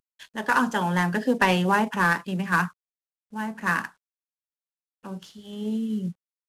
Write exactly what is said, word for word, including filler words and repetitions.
แล้วก็ออกจากโรงแรม ก็คือไปไหว้พระดีไหมคะ? ไหว้พระ โอเค